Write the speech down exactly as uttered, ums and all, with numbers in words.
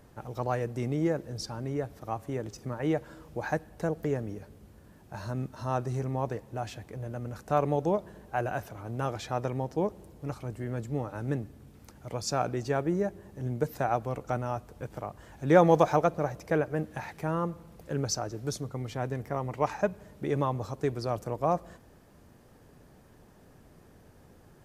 القضايا الدينية، الإنسانية، الثقافية، الاجتماعية، وحتى القيمية. أهم هذه المواضيع لا شك أن لما نختار موضوع على أثرها نناقش هذا الموضوع ونخرج بمجموعة من الرسائل الإيجابية اللي نبثها عبر قناة إثراء. اليوم موضوع حلقتنا راح يتكلم عن أحكام المساجد. باسمكم مشاهدينا الكرام نرحب بإمام وخطيب وزارة الأوقاف